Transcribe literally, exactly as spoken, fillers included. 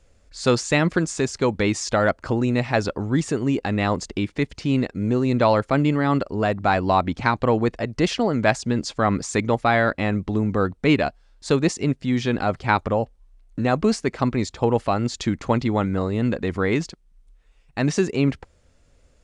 So San Francisco-based startup Kalina has recently announced a fifteen million dollars funding round led by Lobby Capital with additional investments from SignalFire and Bloomberg Beta. So this infusion of capital now boosts the company's total funds to twenty-one million dollars that they've raised. And this is aimed